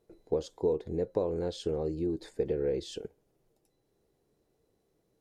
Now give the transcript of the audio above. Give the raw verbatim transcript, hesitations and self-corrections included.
was called Nepal National Youth Federation.